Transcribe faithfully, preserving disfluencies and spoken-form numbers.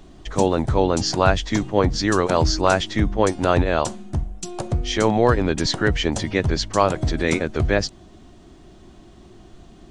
colon colon slash two point zero L slash two point nine L. Show more in the description to get this product today at the best